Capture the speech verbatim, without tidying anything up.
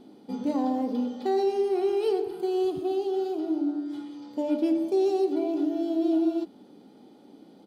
प्यार करते हैं करते रहे।